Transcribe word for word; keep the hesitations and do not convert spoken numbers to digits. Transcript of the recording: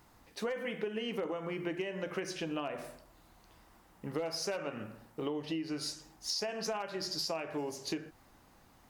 To every believer when we begin the Christian life. In verse seven, the Lord Jesus sends out his disciples to